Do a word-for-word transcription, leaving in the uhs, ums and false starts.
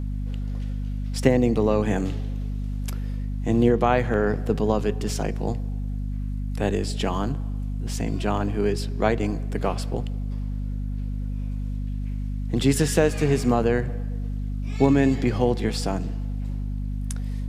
standing below him, and nearby her the beloved disciple, that is John, the same John who is writing the gospel. And Jesus says to his mother, "Woman, behold your son."